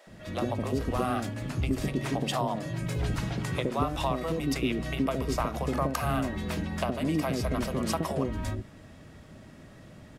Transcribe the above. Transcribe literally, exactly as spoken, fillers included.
แล้วผมรู้สึกว่านี่คือสิ่งที่ผมชอบเห็นว่าพอเริ่มมีจีบมีไปปรึกษาคนรอบข้างแต่ไม่มีใครสนับสนุนสักคน